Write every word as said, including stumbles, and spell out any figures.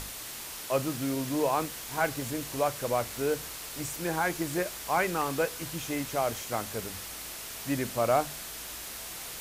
Adı duyulduğu an herkesin kulak kabarttığı, ismi herkese aynı anda iki şeyi çağrıştıran kadın. Biri para,